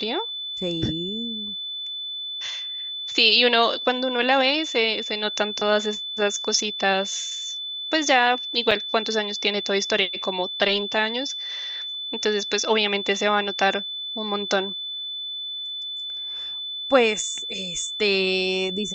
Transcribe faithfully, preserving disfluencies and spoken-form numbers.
divertido. Sí. Sí, y uno, cuando uno la ve, se, se notan todas esas cositas, pues ya, igual, ¿cuántos años tiene Toy Story? Como treinta años. Entonces, pues obviamente se va a notar un montón. Pues, este, dice